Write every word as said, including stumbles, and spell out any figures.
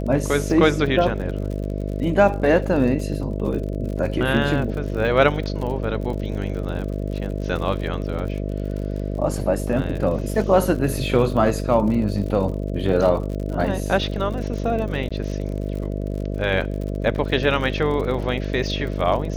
Mas coisas coisa do Rio da... de Janeiro, né? Em da pé também, vocês são doidos. Tá aqui é, pois é, eu era muito novo, era bobinho ainda na época. Tinha dezenove anos, eu acho. Nossa, faz tempo Mas... então. E você gosta desses shows mais calminhos, então, no geral? Mais... É, acho que não necessariamente, assim. Tipo, é, é porque geralmente eu, eu vou em festival em